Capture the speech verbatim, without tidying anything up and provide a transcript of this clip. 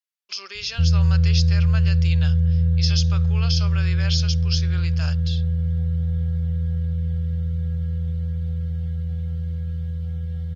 els orígens del mateix terme llatina i s'especula sobre diverses possibilitats.